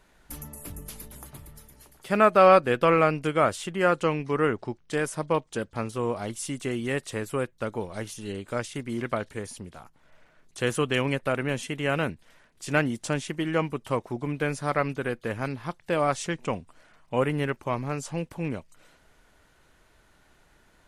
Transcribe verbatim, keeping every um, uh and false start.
캐나다와 네덜란드가 시리아 정부를 국제사법재판소 아이씨제이에 제소했다고 아이씨제이가 십이일 발표했습니다. 제소 내용에 따르면 시리아는 지난 이천십일년부터 구금된 사람들에 대한 학대와 실종, 어린이를 포함한 성폭력,